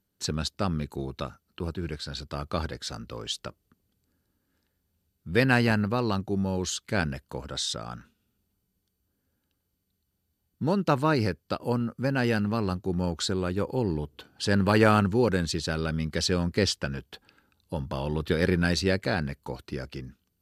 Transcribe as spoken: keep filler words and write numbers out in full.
seitsemäs tammikuuta tuhatyhdeksänsataakahdeksantoista. Venäjän vallankumous käännekohdassaan. Monta vaihetta on Venäjän vallankumouksella jo ollut sen vajaan vuoden sisällä, minkä se on kestänyt. Onpa ollut jo erinäisiä käännekohtiakin.